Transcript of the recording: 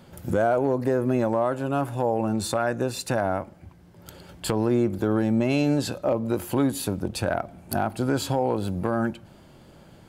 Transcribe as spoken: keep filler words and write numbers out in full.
That will give me a large enough hole inside this tap to leave the remains of the flutes of the tap. After this hole is burnt,